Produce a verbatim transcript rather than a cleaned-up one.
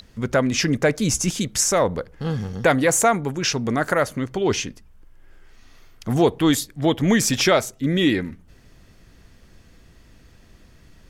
Вы там еще не такие стихи писал бы. Угу. Там я сам бы вышел бы на Красную площадь. Вот, то есть, вот мы сейчас имеем